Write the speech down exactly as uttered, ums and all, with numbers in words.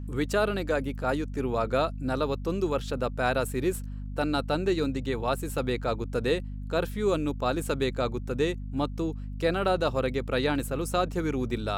ವಿಚಾರಣೆಗಾಗಿ ಕಾಯುತ್ತಿರುವಾಗ, ನಲವತ್ತೊಂದು ವರ್ಷದ ಪ್ಯಾರಾಸಿರಿಸ್ ತನ್ನ ತಂದೆಯೊಂದಿಗೆ ವಾಸಿಸಬೇಕಾಗುತ್ತದೆ, ಕರ್ಫ್ಯೂ ಅನ್ನು ಪಾಲಿಸಬೇಕಾಗುತ್ತದೆ ಮತ್ತು ಕೆನಡಾದ ಹೊರಗೆ ಪ್ರಯಾಣಿಸಲು ಸಾಧ್ಯವಿರುವುದಿಲ್ಲ.